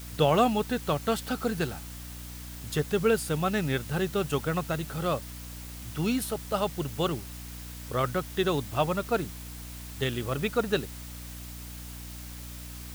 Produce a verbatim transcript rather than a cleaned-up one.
दल मते तटस्थ करदेला जेतेबेले सेमाने निर्धारित जोगाण तारिखर दुई सप्ताह पूर्वरु प्रडक्टटीर उद्भावन करी डेलीवर भी करदेले।